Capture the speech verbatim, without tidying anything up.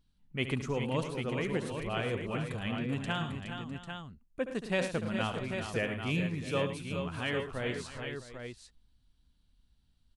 may control most of the labor supply of one kind in the town. But the test of monopoly is that a game results from a higher price